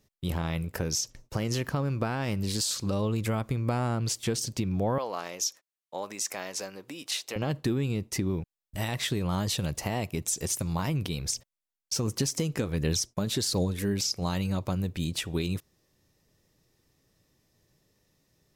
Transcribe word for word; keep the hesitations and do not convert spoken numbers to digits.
behind because planes are coming by and they're just slowly dropping bombs just to demoralize all these guys on the beach. They're not doing it to actually launch an attack. It's it's the mind games. So just think of it. There's a bunch of soldiers lining up on the beach waiting.